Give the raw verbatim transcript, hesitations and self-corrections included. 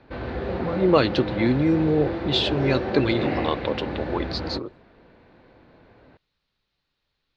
まあ、今ちょっと輸入も一緒にやってもいいのかなとはちょっと思いつつ。